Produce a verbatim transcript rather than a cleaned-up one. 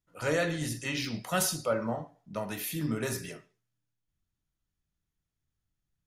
réalise et joue principalement dans des films lesbiens.